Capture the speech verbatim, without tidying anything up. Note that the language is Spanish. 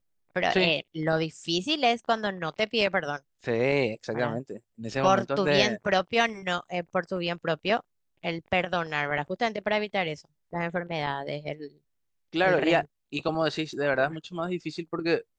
Pero Sí, eh, lo difícil es cuando no te pide perdón, sí, ¿verdad? exactamente. En ese Por momento tu bien donde, propio, no, eh, por tu bien propio, el perdonar, ¿verdad? Justamente para evitar eso, las enfermedades, el, el claro, y, a- ren. y como decís, de verdad es mucho más difícil porque